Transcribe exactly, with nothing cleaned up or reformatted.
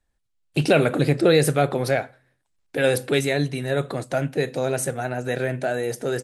Y claro, la colegiatura ya se paga como sea, pero después ya el dinero constante de todas las semanas de renta de esto, de